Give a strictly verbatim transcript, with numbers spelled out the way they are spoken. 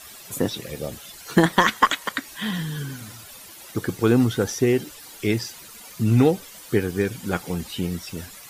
Sí, vamos. Lo que podemos hacer es no perder la conciencia.